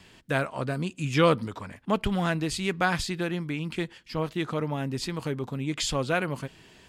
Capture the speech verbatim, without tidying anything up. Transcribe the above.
در آدمی ایجاد میکنه. ما تو مهندسی یه بحثی داریم به این که شما وقتی یه کار مهندسی میخوای بکنی، یک سازه رو میخوای